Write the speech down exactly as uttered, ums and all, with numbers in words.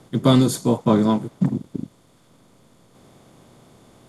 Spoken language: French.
Et pas un autre sport, par exemple.